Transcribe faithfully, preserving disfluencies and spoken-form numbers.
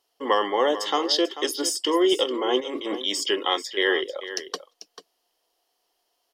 Marmora Township is the story of mining in eastern Ontario.